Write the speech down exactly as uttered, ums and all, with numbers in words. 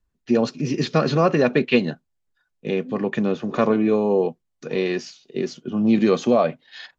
Digamos que es una, es una batería pequeña, eh, por lo que no es un carro híbrido, es, es, es un híbrido suave.